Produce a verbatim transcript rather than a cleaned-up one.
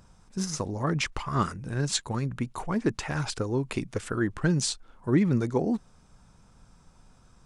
This is a large pond, and it's going to be quite a task to locate the fairy prince or even the gold.